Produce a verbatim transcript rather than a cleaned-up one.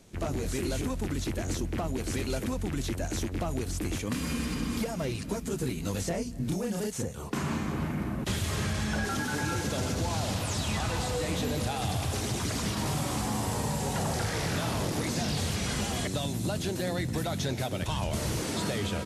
Power per la tua pubblicità su Power per la tua pubblicità su Power Station. Chiama il quattro tre nove sei due nove zero. The legendary production company Power Station.